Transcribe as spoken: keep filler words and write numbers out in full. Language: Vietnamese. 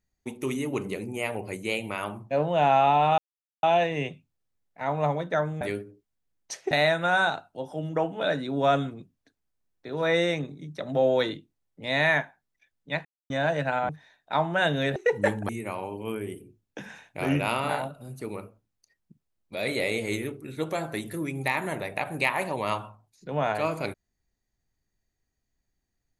Tôi với Quỳnh giận nhau một thời gian mà ông. Đúng rồi, ông là không có trong Như xem á, bộ khung đúng là Diệu Quỳnh, Tiểu Uyên với Trọng Bùi nha, nhắc nhớ vậy thôi. Ông mới là người nhưng mà đi rồi. Rồi đi đó, sao. nói chung là bởi vậy thì lúc lúc đó thì cái nguyên đám là toàn đám gái không à không? Đúng rồi. Có thằng